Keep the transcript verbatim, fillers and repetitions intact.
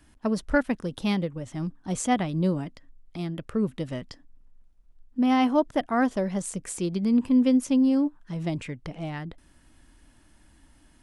I was perfectly candid with him. I said I knew it, and approved of it. "May I hope that Arthur has succeeded in convincing you?" I ventured to add.